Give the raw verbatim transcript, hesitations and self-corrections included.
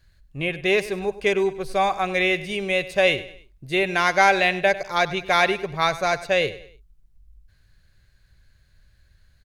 निर्देश मुख्य रूपसँ अंग्रेजीमे छै जे नागालैंडक आधिकारिक भाषा छै।